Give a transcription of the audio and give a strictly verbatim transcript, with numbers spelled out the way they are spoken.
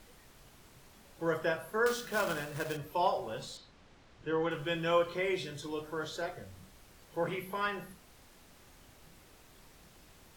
For if that first covenant had been faultless, there would have been no occasion to look for a second. For he find,